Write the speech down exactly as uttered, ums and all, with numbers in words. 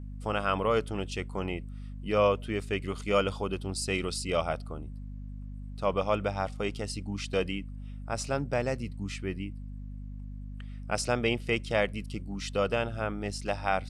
تلفن همراهتون رو چک کنید یا توی فکر و خیال خودتون سیر و سیاحت کنید. تا به حال به حرفای کسی گوش دادید؟ اصلاً بلدید گوش بدید؟ اصلاً به این فکر کردید که گوش دادن هم مثل حرف